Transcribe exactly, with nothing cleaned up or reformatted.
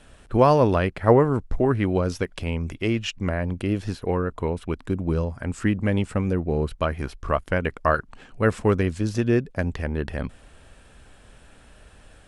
To all alike, however poor he was that came, the aged man gave his oracles with good will, and freed many from their woes by his prophetic art, wherefore they visited and tended him.